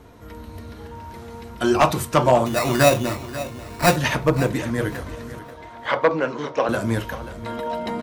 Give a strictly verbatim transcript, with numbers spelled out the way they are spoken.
العطف تبعه لأولادنا هذا اللي حببنا بأمريكا، حببنا أن نطلع لأمريكا.